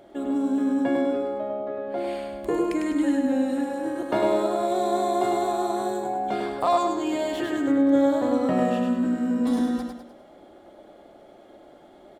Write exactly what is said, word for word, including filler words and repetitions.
Bugünümü al, al yarınlarımı.